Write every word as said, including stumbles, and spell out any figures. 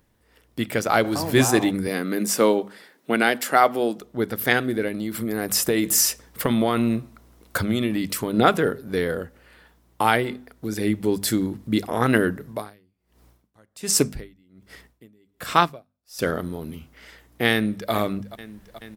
because I was oh, visiting wow. them. And so when I traveled with a family that I knew from the United States, from one community to another there, I was able to be honored by participating in a kava ceremony. And, um, and, and